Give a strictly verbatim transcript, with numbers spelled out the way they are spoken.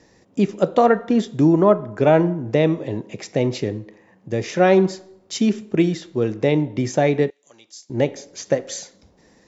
If authorities do not grant them an extension, the shrine's chief priest will then decided on its next steps